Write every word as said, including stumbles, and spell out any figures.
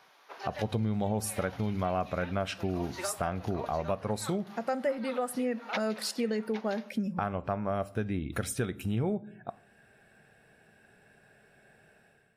a potom ju mohol stretnúť, mala prednášku v stánku Albatrosu. A tam tehdy vlastne krstili túhle knihu. Áno, tam vtedy krstili knihu.